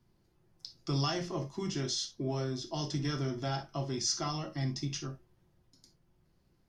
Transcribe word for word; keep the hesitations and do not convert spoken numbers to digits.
The life of Cujas was altogether that of a scholar and teacher.